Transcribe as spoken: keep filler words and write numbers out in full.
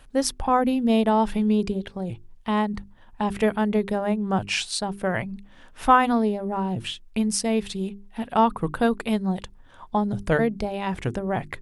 This party made off immediately, and, after undergoing much suffering, finally arrived in safety at Ocracoke Inlet on the third day after the wreck.